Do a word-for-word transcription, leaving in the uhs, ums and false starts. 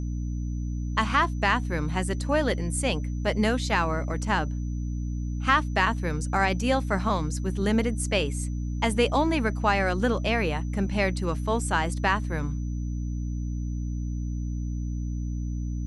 A half bathroom has a toilet and sink, but no shower or tub. Half bathrooms are ideal for homes with limited space, as they only require a little area compared to a full-sized bathroom.